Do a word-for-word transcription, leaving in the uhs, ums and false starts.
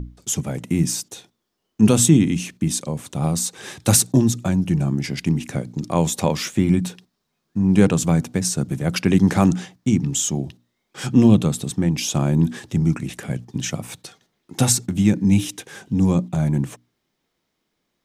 soweit ist. Das sehe ich bis auf das, dass uns ein dynamischer Stimmigkeitenaustausch fehlt, der das weit besser bewerkstelligen kann, ebenso. Nur dass das Menschsein die Möglichkeiten schafft, dass wir nicht nur einen